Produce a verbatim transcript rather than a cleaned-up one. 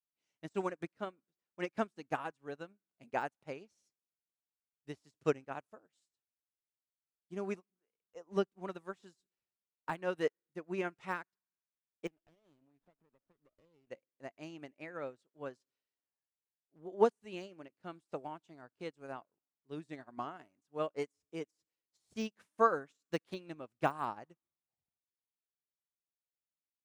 And so when it becomes when it comes to God's rhythm and God's pace, this is putting God first. You know, we look one of the verses I know that, that we unpacked in aim. We talked about the, the, the aim and arrows was what's the aim when it comes to launching our kids without losing our minds? Well, it's it's seek first the kingdom of God